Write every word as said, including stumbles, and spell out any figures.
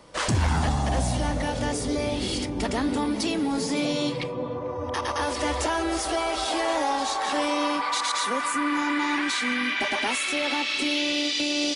Es flackert das Licht, dann pumpt die Musik. Auf der Tanzfläche herrscht Krieg, schwitzende Menschen, das Therapie.